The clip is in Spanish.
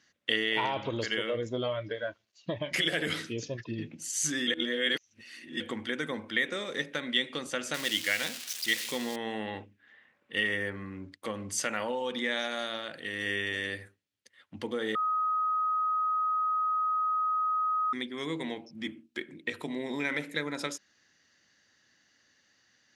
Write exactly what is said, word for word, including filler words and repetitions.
Ah, por Eh, los pero colores de la bandera. claro, Tiene sentido. sí, le, le veré. Y el completo completo es también con salsa americana, que es como em, con zanahoria, eh, un poco de, me equivoco, como di- pe- es como una mezcla de una salsa